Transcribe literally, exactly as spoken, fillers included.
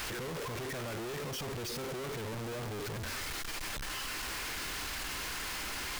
Gero, korrikalariek oso prestatuak egon behar dute.